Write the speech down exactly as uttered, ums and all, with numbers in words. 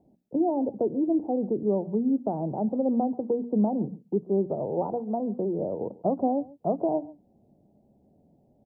And they'll even try to get you a refund on some of the months of wasted money, which is a lot of money for you. Okay, okay.